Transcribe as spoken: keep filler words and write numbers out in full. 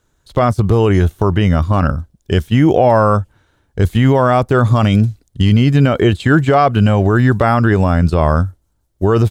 responsibility for being a hunter. If you are, if you are out there hunting, you need to know, it's your job to know where your boundary lines are, where the